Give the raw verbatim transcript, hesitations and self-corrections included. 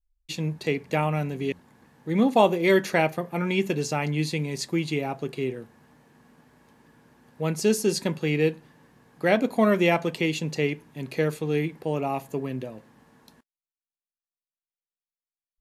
tape down on the vehicle. Remove all the air trap from underneath the design using a squeegee applicator. Once this is completed, grab the corner of the application tape and carefully pull it off the window.